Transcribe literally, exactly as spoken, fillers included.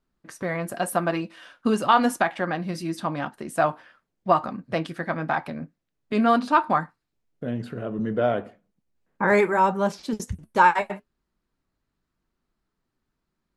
experience as somebody who's on the spectrum and who's used homeopathy. So welcome. Thank you for coming back and being willing to talk more. Thanks for having me back. All right, Rob, let's just dive